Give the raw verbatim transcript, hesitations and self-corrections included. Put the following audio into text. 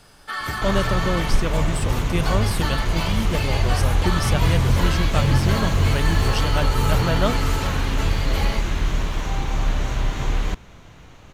En attendant, il s'est rendu sur le terrain ce mercredi, d'abord dans un commissariat de région parisienne en compagnie de Gérald Darmanin.